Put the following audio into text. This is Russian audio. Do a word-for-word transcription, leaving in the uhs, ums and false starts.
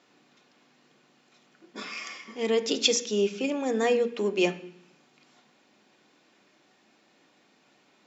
эротические фильмы на ютубе